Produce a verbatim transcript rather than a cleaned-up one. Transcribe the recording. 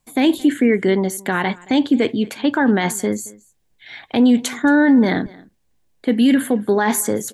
thank you for your goodness, God. I thank you that you take our messes and you turn them to beautiful blesses